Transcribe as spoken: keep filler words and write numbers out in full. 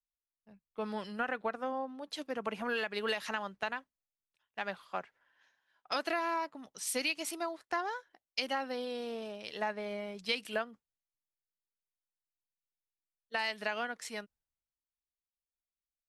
Como no recuerdo mucho, pero por ejemplo la película de Hannah Montana, la mejor. Otra como serie que sí me gustaba era de la de Jake Long, la del dragón occidental.